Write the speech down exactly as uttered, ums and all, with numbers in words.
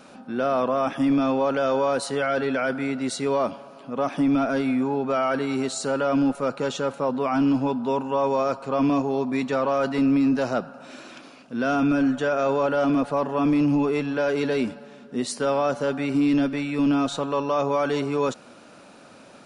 لا راحم ولا واسع للعبيد سواه. رحم أيوب عليه السلام فكشف عنه الضر وأكرمه بجراد من ذهب لا ملجأ ولا مفر منه إلا إليه. استغاث به نبينا صلى الله عليه وسلم